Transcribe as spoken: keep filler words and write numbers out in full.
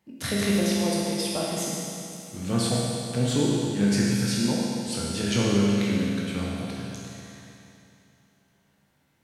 Très très facilement, ils ont été super appréciés. Vincent Ponceau, il a accepté facilement, c'est un dirigeant olympique que tu as rencontré.